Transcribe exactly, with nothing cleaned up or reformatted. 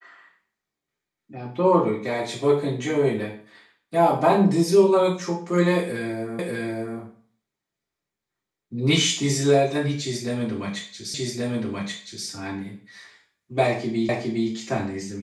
Ya doğru. Gerçi bakınca öyle. Ya ben dizi olarak çok böyle e, e, niş dizilerden hiç izlemedim açıkçası. Hiç izlemedim açıkçası. Hani belki bir belki bir iki tane izledim.